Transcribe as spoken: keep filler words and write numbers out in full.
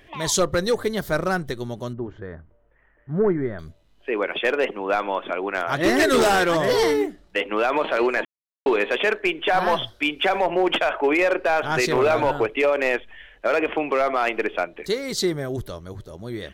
Me sorprendió Eugenia Ferrante como conduce. Muy bien. Sí, bueno, ayer desnudamos algunas... ¿A quién desnudaron? ¿Eh? Desnudamos algunas... Ayer pinchamos ah. pinchamos muchas cubiertas, ah, desnudamos sí, bueno, cuestiones. La verdad que fue un programa interesante. Sí, sí, me gustó, me gustó, muy bien.